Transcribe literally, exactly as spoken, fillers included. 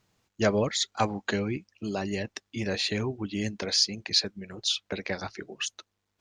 Llavors aboqueu-hi la llet i deixeu-ho bullir entre cinc i set minuts perquè agafi gust.